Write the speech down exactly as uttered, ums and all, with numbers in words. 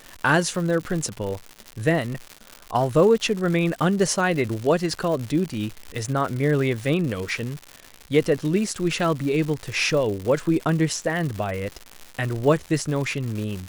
as from their principle, then, although it should remain undecided what is called duty is not merely a vain notion, yet at least we shall be able to show what we understand by it and what this notion means.